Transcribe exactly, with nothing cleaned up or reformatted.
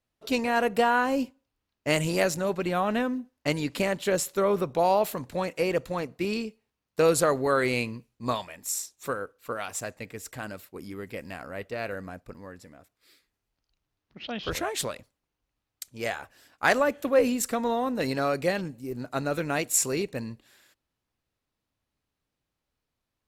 looking at a guy and he has nobody on him and you can't just throw the ball from point A to point B, those are worrying moments for, for us. I think it's kind of what you were getting at, right, Dad? Or am I putting words in your mouth? Precisely. Precisely. Yeah. I like the way he's come along, though. You know, again, another night's sleep, and